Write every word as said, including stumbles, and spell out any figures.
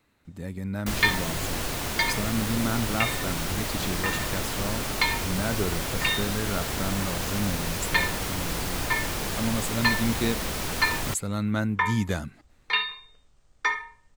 دیگه نمیشه واسه مثلا میگی من رفتم یکی جلوش کس را نداره پس فعل رفتن لازمه اما مثلا میگیم که مثلا من دیدم